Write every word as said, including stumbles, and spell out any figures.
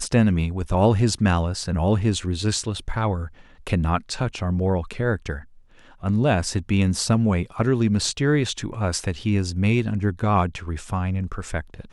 enemy, with all his malice and all his resistless power, cannot touch our moral character, unless it be in some way utterly mysterious to us that he is made under God to refine and perfect it.